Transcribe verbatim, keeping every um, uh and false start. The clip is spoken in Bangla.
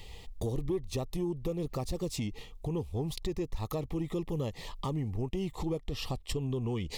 করবেট জাতীয় উদ্যানের কাছাকাছি কোনো হোমস্টেতে থাকার পরিকল্পনায় আমি মোটেই খুব একটা স্বাচ্ছন্দ্য নই।